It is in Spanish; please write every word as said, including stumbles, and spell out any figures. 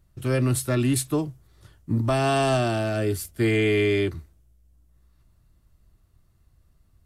todavía no está listo. Va, este...